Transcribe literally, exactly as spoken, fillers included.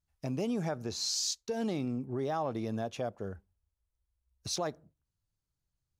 And then you have this stunning reality in that chapter. It's like